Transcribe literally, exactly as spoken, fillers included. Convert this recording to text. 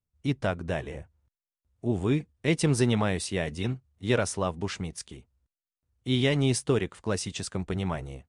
и так далее. Увы, этим занимаюсь я один, Ярослав Бушмицкий. И я не историк в классическом понимании.